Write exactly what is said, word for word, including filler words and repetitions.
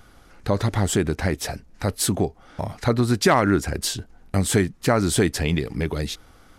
他说他怕睡得太沉，他吃过、哦、他都是假日才吃，让睡假日睡沉一点没关系。